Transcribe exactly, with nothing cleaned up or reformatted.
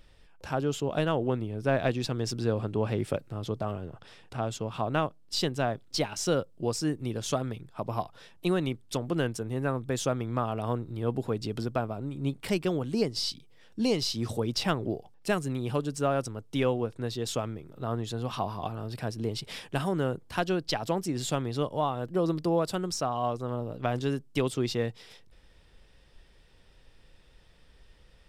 他就说哎，那我问你在 I G 上面是不是有很多黑粉？然后说当然了。他就说好，那现在假设我是你的酸民好不好？因为你总不能整天这样被酸民骂，然后你又不回击不是办法，你你可以跟我练习练习回呛我，这样子你以后就知道要怎么 deal with 那些酸民了。然后女生说好好啊，然后就开始练习。然后呢，他就假装自己是酸民，说哇肉这么多，穿那么少，怎么反正就是丢出一些。